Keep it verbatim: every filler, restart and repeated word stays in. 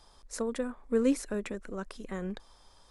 Soldier, release Odra the Lucky End.